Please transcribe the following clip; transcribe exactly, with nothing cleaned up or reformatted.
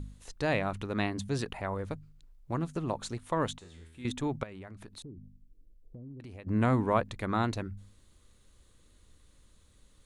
The day after the man's visit, however, one of the Loxley foresters refused to obey young Fitzhugh, saying that he had no right to command him.